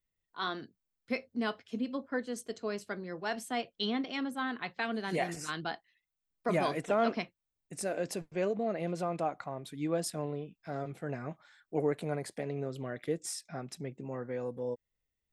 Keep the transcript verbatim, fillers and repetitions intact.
Um, now, can people purchase the toys from your website and Amazon? I found it on yes. Amazon, but from yeah, both. it's on. Okay. It's a, it's available on Amazon dot com, so U S only um, for now. We're working on expanding those markets um, to make them more available